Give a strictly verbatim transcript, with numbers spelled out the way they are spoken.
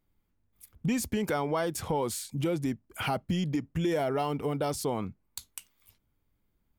Dis pink and white horse just dey happy dey play around under sun.